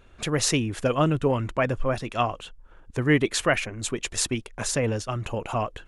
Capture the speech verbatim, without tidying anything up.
to receive, though unadorned by the poetic art, the rude expressions which bespeak a sailor's untaught heart.